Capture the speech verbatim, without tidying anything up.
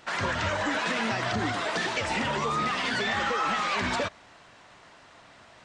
For everything I do, it's handle your